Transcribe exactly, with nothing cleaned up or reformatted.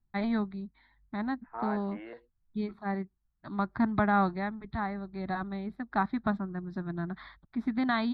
आई होगी, है ना? हाँ तो जी। ये सारे मक्खन बड़ा हो गया, मिठाई वगैरह में ये सब काफी पसंद है मुझे बनाना। तो किसी दिन आइए,